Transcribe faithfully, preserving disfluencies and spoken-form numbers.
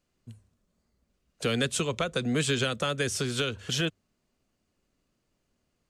Tu es un naturopathe, moi j'entendais ça. Je... je...